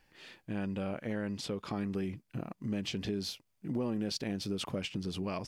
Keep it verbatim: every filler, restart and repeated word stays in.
And uh, Aaron so kindly uh, mentioned his willingness to answer those questions as well.